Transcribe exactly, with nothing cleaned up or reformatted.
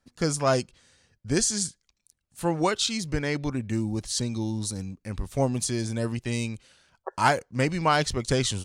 Because, like, this is, for what she's been able to do with singles and, and performances and everything, I maybe my expectations